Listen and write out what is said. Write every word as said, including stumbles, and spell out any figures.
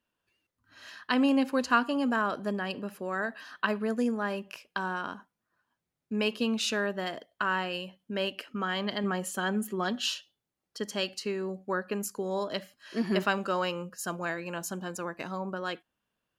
I mean, if we're talking about the night before, I really like uh, making sure that I make mine and my son's lunch to take to work and school if mm-hmm. if I'm going somewhere. You know, sometimes I work at home, but like